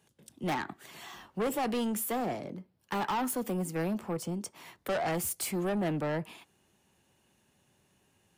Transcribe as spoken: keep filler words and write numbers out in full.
Now, with that being said, I also think it's very important for us to remember